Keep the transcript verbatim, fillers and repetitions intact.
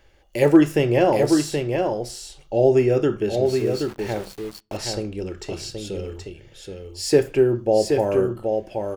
Everything else, everything else, all the other businesses, all the other businesses have a singular team. A singular so, team. So Sifter, Ballpark, Sifter, Ballpark,